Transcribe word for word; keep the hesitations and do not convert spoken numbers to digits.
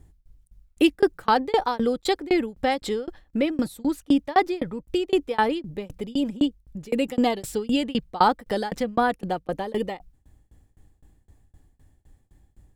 इक खाद्य आलोचक दे रूपै च, में मसूस कीता जे रुट्टी दी त्यारी बेहतरीन ही, जेह्दे कन्नै रसोइये दी पाक कला च म्हारत दा पता लगदा ऐ।